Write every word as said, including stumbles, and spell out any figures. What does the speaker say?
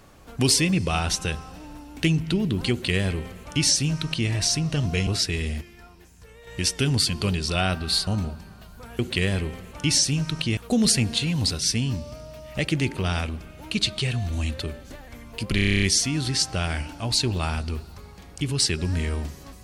Você me basta. Tem tudo o que eu quero e sinto que é assim também você. Estamos sintonizados como eu quero e sinto que é. Como sentimos assim, é que declaro que te quero muito, que preciso estar ao seu lado e você do meu.